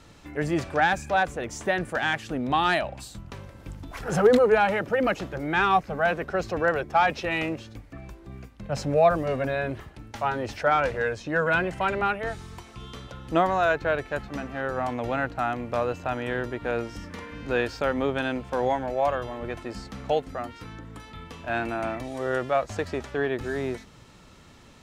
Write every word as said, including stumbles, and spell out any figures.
There's these grass slats that extend for actually miles. So we moved out here pretty much at the mouth, right at the Crystal River. The tide changed. Got some water moving in. Find these trout out here. This year round you find them out here? Normally I try to catch them in here around the winter time, about this time of year, because they start moving in for warmer water when we get these cold fronts. And uh, we're about sixty-three degrees.